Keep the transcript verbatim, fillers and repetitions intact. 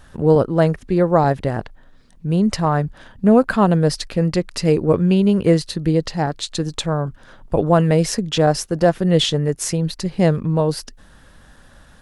will at length be arrived at. Meantime, no economist can dictate what meaning is to be attached to the term, but one may suggest the definition that seems to him most